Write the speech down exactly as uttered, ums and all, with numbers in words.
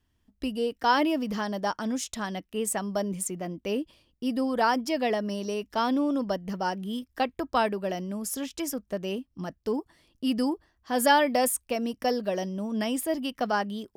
ಒಪ್ಪಿಗೆ ಕಾರ್ಯವಿಧಾನದ ಅನುಷ್ಠಾನಕ್ಕೆ ಸಂಬಂಧಿಸಿದಂತೆ ಇದು ರಾಜ್ಯಗಳ ಮೇಲೆ ಕಾನೂನುಬದ್ಧವಾಗಿ ಕಟ್ಟುಪಾಡುಗಳನ್ನು ಸೃಷ್ಟಿಸುತ್ತದೆ ಮತ್ತು ಇದು ಹಜಾರ್ಡಸ್ ಕೆಮಿಕಲ್ ಗಳನ್ನು ನೈಸರ್ಗಿಕವಾಗಿ